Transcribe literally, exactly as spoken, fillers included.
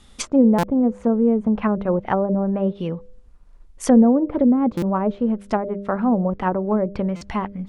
knew nothing of Sylvia's encounter with Eleanor Mayhew, so no one could imagine why she had started for home without a word to Miss Patten.